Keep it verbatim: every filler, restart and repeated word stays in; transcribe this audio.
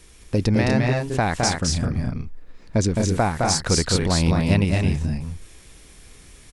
They demanded, they demanded facts, facts from him, from him, as if, as if facts, facts could explain, explain anything. anything.